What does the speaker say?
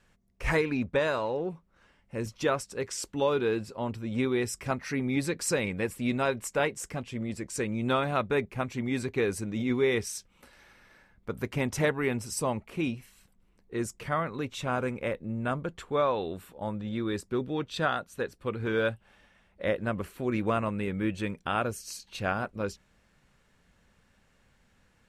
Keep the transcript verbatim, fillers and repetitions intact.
Kaylee Bell has just exploded onto the U S country music scene. That's the United States country music scene. You know how big country music is in the U S. But the Cantabrian's song Keith is currently charting at number twelve on the U S Billboard charts. That's put her at number forty-one on the Emerging Artists chart. Those